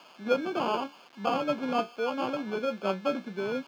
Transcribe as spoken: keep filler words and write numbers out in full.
என்னடா பாலகுலா போனாலும் ஏதோ கப் இருக்குது.